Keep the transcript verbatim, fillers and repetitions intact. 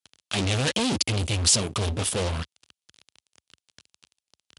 I never ate anything so good before.